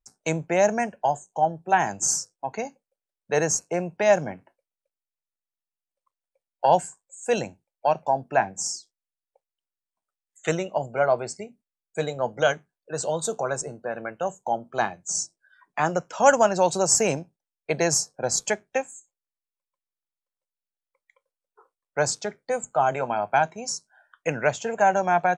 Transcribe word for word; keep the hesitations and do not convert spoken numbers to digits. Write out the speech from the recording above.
impairment of compliance, okay, there is impairment of filling or compliance, filling of blood, obviously filling of blood, it is also called as impairment of compliance. And the third one is also the same, it is restrictive, restrictive cardiomyopathies. In restrictive cardiomyopathy,